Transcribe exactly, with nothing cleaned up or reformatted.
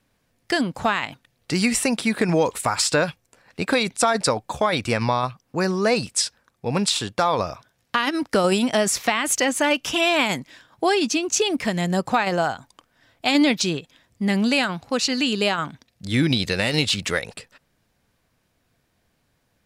更快 Do you think you can walk faster? 你可以再走快一点吗？ We're late. 我们迟到了。 I'm going as fast as I can. 我已经尽可能的快了。 Energy 能量或是力量。 You need an energy drink.